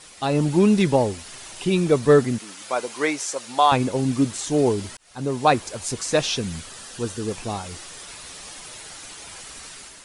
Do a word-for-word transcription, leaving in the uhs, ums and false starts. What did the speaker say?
I am Gundibald, King of Burgundy, by the grace of mine own good sword, and the right of succession, was the reply.